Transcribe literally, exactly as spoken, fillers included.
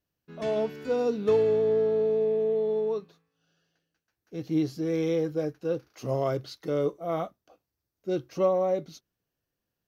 of the Lord. It is there that the tribes go up, the tribes